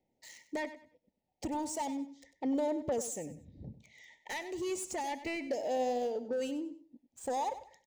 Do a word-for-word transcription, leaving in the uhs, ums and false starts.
that through some unknown person, and he started uh, going for